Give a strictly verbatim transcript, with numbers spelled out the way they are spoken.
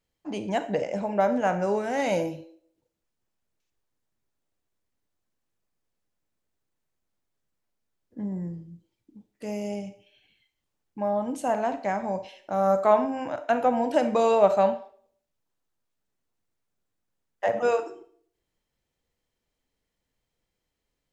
Đi nhắc để hôm đó mới làm luôn ấy. Ừm, OK. Món salad cá hồi. Ờ, có anh có muốn thêm bơ vào không? Tại bơ